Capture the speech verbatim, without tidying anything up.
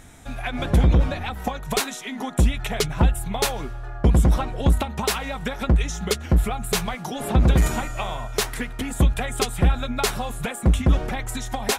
Ermitteln ohne Erfolg, weil ich Ingo Tier kenn. Hals, Maul und such an Ostern paar Eier, während ich mit Pflanzen mein Großhandel treibt. Ah, krieg Peace und Taste aus Herle nach Haus, dessen Kilo Packs ich vorher